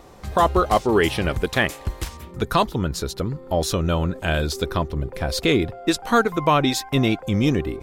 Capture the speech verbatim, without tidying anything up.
Proper operation of the tank. The complement system, also known as the complement cascade, is part of the body's innate immunity